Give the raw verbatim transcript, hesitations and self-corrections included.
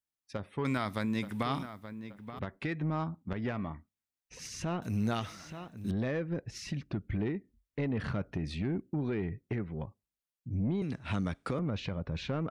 Safona vanegba, Bakedma vayama. Sa-na, lève s'il te plaît, Enecha tes yeux, Ure et vois. Min hamakom asher atasham